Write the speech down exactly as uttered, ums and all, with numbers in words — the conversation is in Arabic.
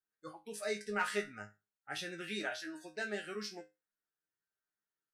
يحطوه في اي اجتماع خدمه عشان الغيره، عشان الخدام ما يغيروش من